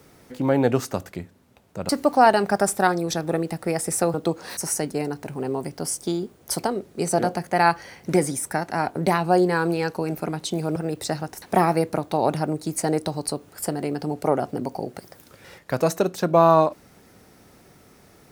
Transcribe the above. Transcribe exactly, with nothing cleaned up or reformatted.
Jaký mají nedostatky? Tada. Předpokládám, katastrální úřad bude mít takový asi souhrn, co se děje na trhu nemovitostí, co tam je za data, která jde získat a dávají nám nějakou informační hodnotný přehled právě pro to odhadnutí ceny toho, co chceme, dejme tomu, prodat nebo koupit. Katastr třeba